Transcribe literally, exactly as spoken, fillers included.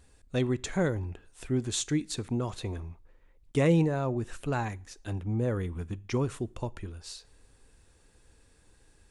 They returned through the streets of Nottingham, gay now with flags and merry with a joyful populace.